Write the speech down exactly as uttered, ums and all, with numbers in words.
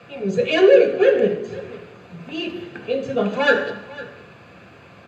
and the equipment deep into the heart